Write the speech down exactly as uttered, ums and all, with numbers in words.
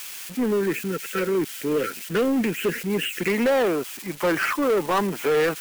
Двинулись на второй план. На улицах не стреляют, и большое вам за это.